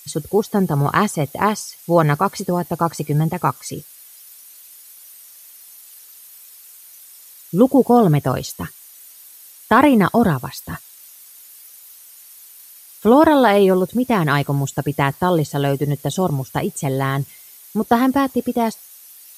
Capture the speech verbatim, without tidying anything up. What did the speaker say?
sut kustantamo Asset S vuonna kaksituhattakaksikymmentäkaksi. Luku kolmetoista. Tarina oravasta. Floralla ei ollut mitään aikomusta pitää tallissa löytynyttä sormusta itsellään, mutta hän päätti pitää